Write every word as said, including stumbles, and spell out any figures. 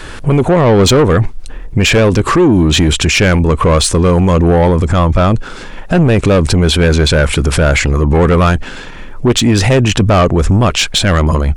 When the quarrel was over, Michel de Cruz used to shamble across the low mud wall of the compound and make love to Miss Vezzis after the fashion of the borderline, which is hedged about with much ceremony.